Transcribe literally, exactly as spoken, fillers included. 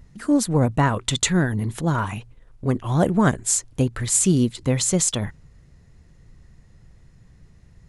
Eagles were about to turn and fly, when all at once they perceived their sister.